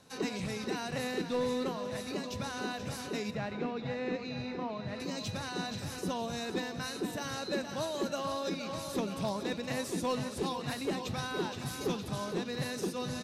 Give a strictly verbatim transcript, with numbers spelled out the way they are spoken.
ای حیدر دوران علی اکبر، ای دریای ایمان علی اکبر، صاحب منصب مولایی سلطان ابن سلطان علی اکبر، سلطان ابن سلطان